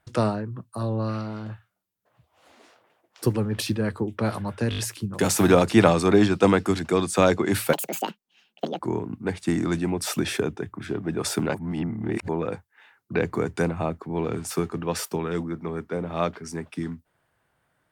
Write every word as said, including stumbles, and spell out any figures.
time, ale tohle mi přijde jako úplně amatérský. No. Já jsem viděl nějaký názory, že tam jako říkal docela jako i fe... Jako nechtějí lidi moc slyšet, jakože viděl jsem nějaký mýmy, vole, kde jako je ten hák, vole, jsou jako dva stoly, u jednoho je ten hák s někým.